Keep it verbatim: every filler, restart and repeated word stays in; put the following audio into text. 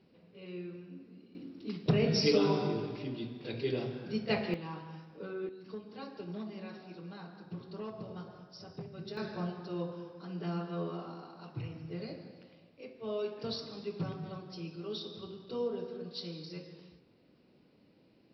Il prezzo di Takela, di Takela. Uh, il contratto non era firmato purtroppo, ma sapevo già quanto andavo a, a prendere. E poi Toscan du Pain Plantier, grosso produttore francese,